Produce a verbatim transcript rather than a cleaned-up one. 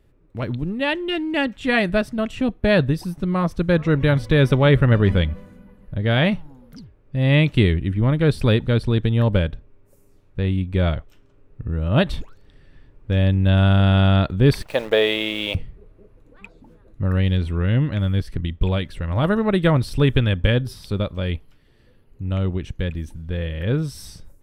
Wait, no, no, no, Jay, that's not your bed. This is the master bedroom downstairs away from everything. Okay? Thank you. If you want to go sleep, go sleep in your bed. There you go. Right. Then, uh, this can be Marina's room, and then this can be Blake's room. I'll have everybody go and sleep in their beds so that they know which bed is theirs.